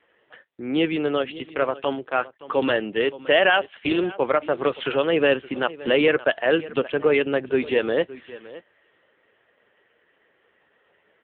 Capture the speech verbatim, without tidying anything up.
niewinności, sprawa Tomka Komendy. Teraz film powraca w rozszerzonej wersji na player kropka p l, do czego jednak dojdziemy.